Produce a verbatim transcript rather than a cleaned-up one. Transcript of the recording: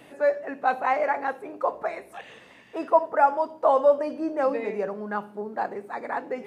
El pasaje eran a cinco pesos. Y compramos todo de guineo de... y me dieron una funda de esa grande.